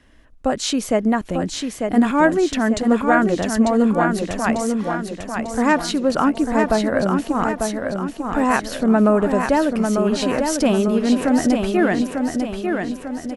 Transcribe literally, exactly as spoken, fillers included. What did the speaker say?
But she said nothing, but she said and nothing. hardly she turned to look round at us more than once or twice. Perhaps she was occupied by her own thoughts. Perhaps from a motive of delicacy she abstained even from an appearance.